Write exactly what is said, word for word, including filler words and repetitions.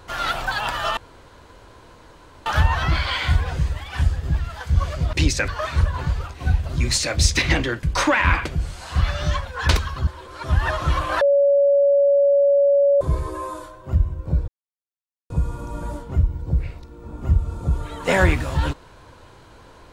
Piece of... you substandard crap! There you go.